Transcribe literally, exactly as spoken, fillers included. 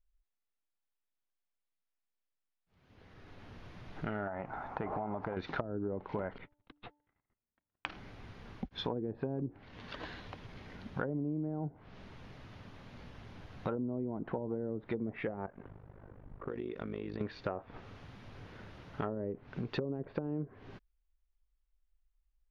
Alright, take one look at his card real quick. So like I said, write him an email, let him know you want twelve arrows, give him a shot. Pretty amazing stuff. Alright, until next time.